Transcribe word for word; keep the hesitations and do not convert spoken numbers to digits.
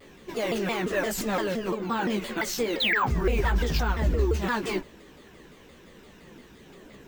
Yeah, man, that's smelling no money. My shit can't breathe. I'm just trying to do nothing.